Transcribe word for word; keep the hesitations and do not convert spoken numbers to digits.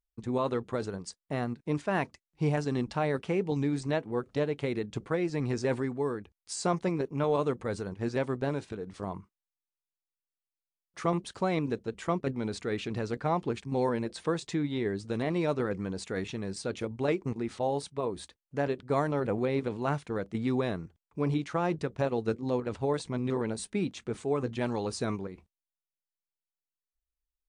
to other presidents, and, in fact, he has an entire cable news network dedicated to praising his every word, something that no other president has ever benefited from. Trump's claimed that the Trump administration has accomplished more in its first two years than any other administration is such a blatantly false boast that it garnered a wave of laughter at the U N when he tried to peddle that load of horse manure in a speech before the General Assembly.